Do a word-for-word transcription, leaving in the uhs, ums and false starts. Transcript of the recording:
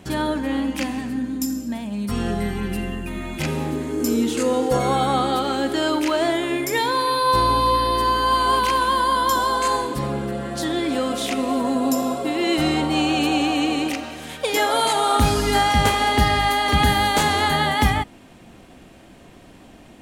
叫人更美丽。你说我的温柔只有属于你永远。